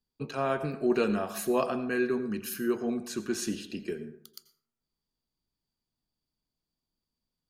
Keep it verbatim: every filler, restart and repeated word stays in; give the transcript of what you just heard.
Tagen oder nach Voranmeldung mit Führung zu besichtigen.